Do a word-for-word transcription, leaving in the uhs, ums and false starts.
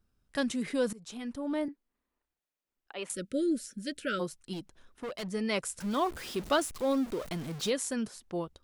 Can't you hear the gentleman? I suppose that roused it, for at the next knock he passed on to an adjacent spot.